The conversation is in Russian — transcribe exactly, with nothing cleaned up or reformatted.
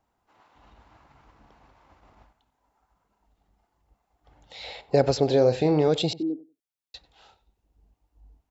Я посмотрела фильм, мне очень сильно понравилось.